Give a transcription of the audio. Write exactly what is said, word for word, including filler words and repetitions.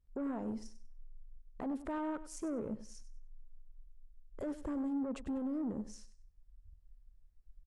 Rise, and if thou art serious, if thy language be in earnest,